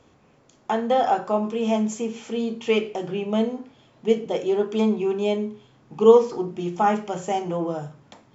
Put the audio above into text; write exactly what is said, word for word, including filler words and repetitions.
under a comprehensive free trade agreement with the European Union growth would be five percent lower